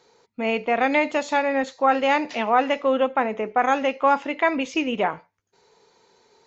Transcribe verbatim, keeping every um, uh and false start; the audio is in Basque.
Mediterraneo itsasoaren eskualdean, hegoaldeko Europan eta iparraldeko Afrikan bizi dira.